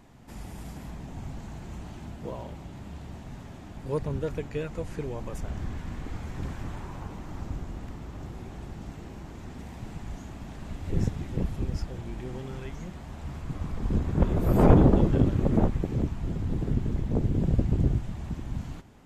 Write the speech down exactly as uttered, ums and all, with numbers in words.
वाह, बहुत अंदर तक गया तो फिर वापस आया। इसका वीडियो बना रही है।